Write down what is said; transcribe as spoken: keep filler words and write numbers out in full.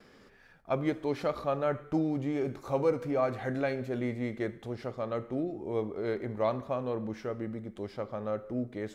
अब ये तोशाखाना टू जी खबर थी, आज हेडलाइन चली जी कि तोशाखाना टू, इमरान खान और बुशरा बीबी की तोशाखाना टू केस